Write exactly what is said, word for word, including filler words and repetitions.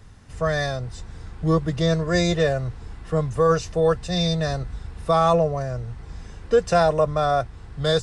friends. We'll begin reading from verse fourteen and following. The title of my message